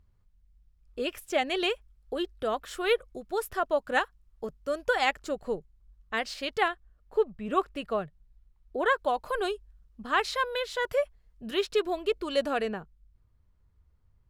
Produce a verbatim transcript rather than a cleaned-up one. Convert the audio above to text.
X চ্যানেলে ওই টক শোয়ের উপস্থাপকরা অত্যন্ত একচোখো আর সেটা খুব বিরক্তিকর। ওরা কখনোই ভারসাম্যের সাথে দৃষ্টিভঙ্গি তুলে ধরে না।